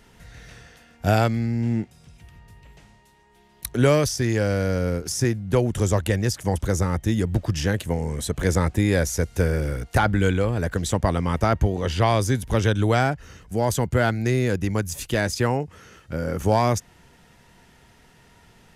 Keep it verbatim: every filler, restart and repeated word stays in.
Euh, là, c'est, euh, c'est d'autres organismes qui vont se présenter. Il y a beaucoup de gens qui vont se présenter à cette euh, table-là, à la commission parlementaire, pour jaser du projet de loi, voir si on peut amener euh, des modifications, euh, voir